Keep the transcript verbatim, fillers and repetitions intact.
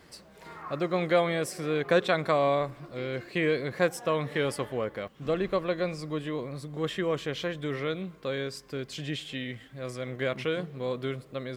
A drugą grą jest karcianka Hearthstone Heroes of Warcraft. Do League of Legends zgłosiło, zgłosiło się sześć drużyn, to jest trzydzieści razem graczy, bo drużyn tam jest